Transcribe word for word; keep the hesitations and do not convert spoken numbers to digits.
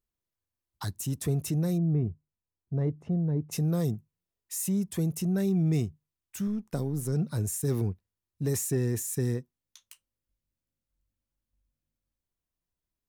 àti twenty-nine May nineteen ninety-nine sí twenty-nine May two thousand seven lẹ́sẹẹsẹ.